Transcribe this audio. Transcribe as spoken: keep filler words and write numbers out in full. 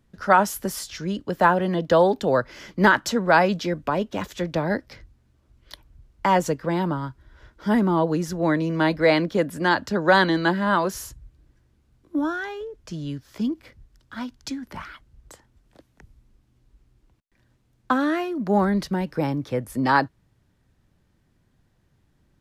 cross the street without an adult or not to ride your bike after dark? As a grandma, I'm always warning my grandkids not to run in the house. Why do you think I do that? I warned my grandkids not